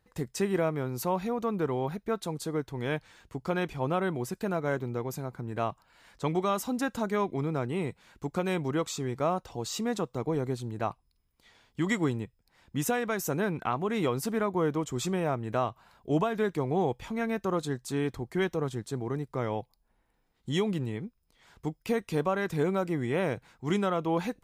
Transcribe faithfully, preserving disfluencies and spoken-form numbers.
대책이라면서 해오던 대로 햇볕 정책을 통해 북한의 변화를 모색해 나가야 된다고 생각합니다. 정부가 선제 타격 운운하니 북한의 무력 시위가 더 심해졌다고 여겨집니다. 육이구이 님, 미사일 발사는 아무리 연습이라고 해도 조심해야 합니다. 오발될 경우 평양에 떨어질지 도쿄에 떨어질지 모르니까요. 이용기님, 북핵 개발에 대응하기 위해 우리나라도 핵